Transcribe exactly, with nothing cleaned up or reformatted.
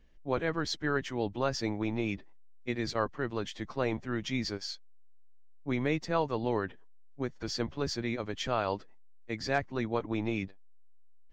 Whatever spiritual blessing we need, it is our privilege to claim through Jesus. We may tell the Lord, with the simplicity of a child, exactly what we need.